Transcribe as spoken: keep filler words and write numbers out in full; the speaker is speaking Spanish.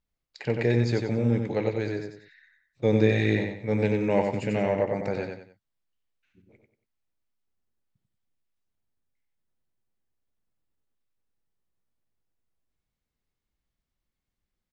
Creo que han sido como muy pocas las veces donde, donde no ha funcionado la pantalla.